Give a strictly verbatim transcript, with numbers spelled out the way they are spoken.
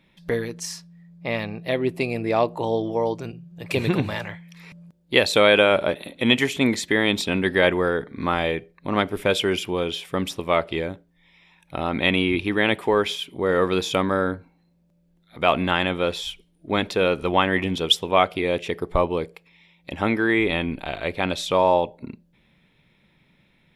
spirits and everything in the alcohol world in a chemical manner. Yeah, so I had a, a, an interesting experience in undergrad where my one of my professors was from Slovakia, um, and he, he ran a course where over the summer, about nine of us went to the wine regions of Slovakia, Czech Republic, and Hungary, and I, I kind of saw